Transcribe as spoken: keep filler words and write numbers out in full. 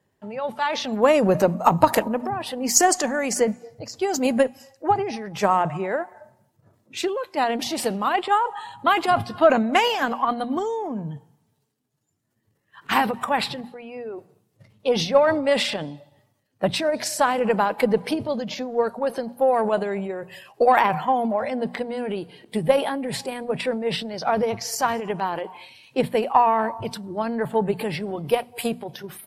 in the old-fashioned way with a, a bucket and a brush. And he says to her, he said, excuse me, but what is your job here? She looked at him. She said, my job? My job's to put a man on the moon. I have a question for you. Is your mission that you're excited about, could the people that you work with and for, whether you're or at home or in the community, do they understand what your mission is? Are they excited about it? If they are, it's wonderful because you will get people to